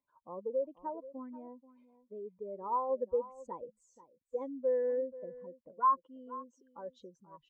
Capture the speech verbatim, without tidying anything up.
all the way to California. They did all the big sites. Denver, they hiked the Rockies, Arches National